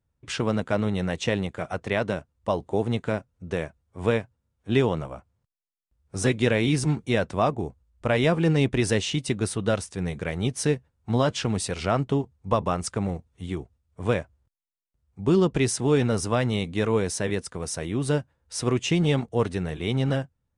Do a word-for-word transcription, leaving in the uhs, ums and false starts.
погибшего накануне начальника отряда, полковника Д В Леонова. За героизм и отвагу, проявленные при защите государственной границы, младшему сержанту Бабанскому Ю В было присвоено звание Героя Советского Союза с вручением ордена Ленина